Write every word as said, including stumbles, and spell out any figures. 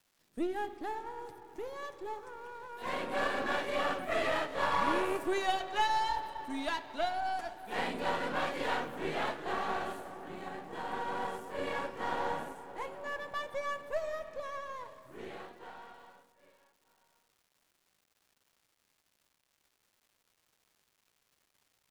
Free at last, free at last. Thank God Almighty, I'm free at last. Free at last, free at last. Thank God Almighty, I'm free at last. Free at last, free at last. Thank God Almighty, I'm free at last. Free at last.